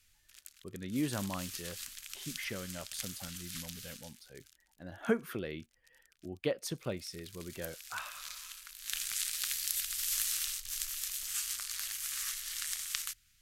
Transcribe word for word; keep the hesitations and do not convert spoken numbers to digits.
We're going to use our mind to keep showing up sometimes even when we don't want to. And then hopefully we'll get to places where we go, ah,